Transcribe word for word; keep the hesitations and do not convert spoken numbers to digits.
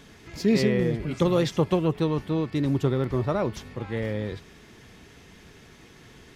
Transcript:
Sí, eh, sí. Y todo esto, todo, todo, todo tiene mucho que ver con los Arauts, porque